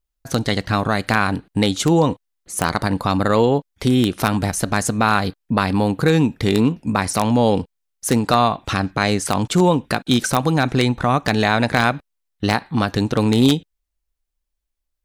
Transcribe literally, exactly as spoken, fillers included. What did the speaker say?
สนใจจากทางรายการในช่วงสารพันความรู้ที่ฟังแบบสบายๆบ่ายโมงครึ่งถึงบ่ายสองโมงซึ่งก็ผ่านไปสองช่วงกับอีกสองผลงานเพลงเพราะกันแล้วนะครับและมาถึงตรงนี้